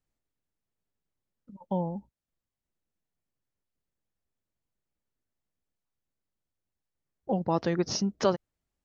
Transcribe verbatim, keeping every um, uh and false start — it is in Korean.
어. 어, 맞아. 이거 진짜